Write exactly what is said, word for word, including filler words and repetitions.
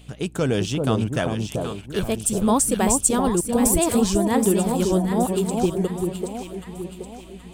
écologique en Outaouais. Effectivement, Sébastien, le Conseil régional de l'environnement et du développement